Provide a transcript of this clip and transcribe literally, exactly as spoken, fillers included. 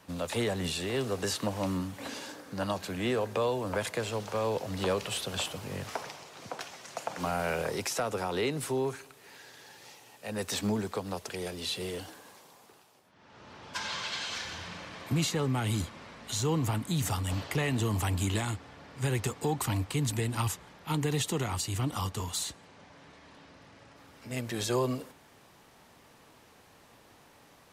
realiseer, dat is nog een, een atelieropbouw, een werkersopbouw om die auto's te restaureren. Maar ik sta er alleen voor en het is moeilijk om dat te realiseren. Michel Marie, zoon van Ivan en kleinzoon van Guylain, werkte ook van kindsbeen af aan de restauratie van auto's. Neemt uw zoon